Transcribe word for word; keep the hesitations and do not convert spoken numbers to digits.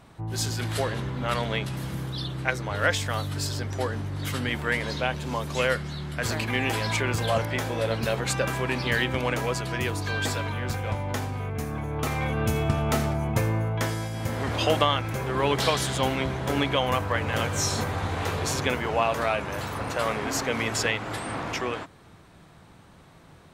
This is important not only as my restaurant, this is important for me bringing it back to Montclair as a community. I'm sure there's a lot of people that have never stepped foot in here, even when it was a video store seven years ago. Hold on, the roller coaster's only only going up right now. It's this is gonna be a wild ride, man. I'm telling you, this is gonna be insane, truly.